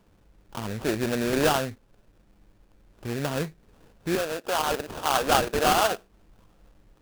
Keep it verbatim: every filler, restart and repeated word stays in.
อ่านหนังสือพิมพ์วันนี้หรือยังหรือไหนเรื่องนั้นกลายเป็นข่าวใหญ่ไปแล้ว